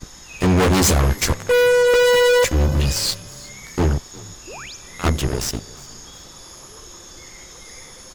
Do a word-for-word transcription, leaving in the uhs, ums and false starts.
And what is our trueness or accuracy?